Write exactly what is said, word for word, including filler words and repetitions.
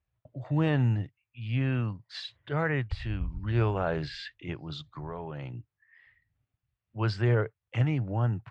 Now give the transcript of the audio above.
When you started to realize it was growing, was there any one